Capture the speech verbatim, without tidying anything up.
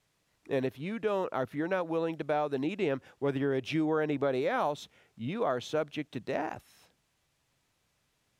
And if you don't, or if you're not willing to bow the knee to him, whether you're a Jew or anybody else, you are subject to death.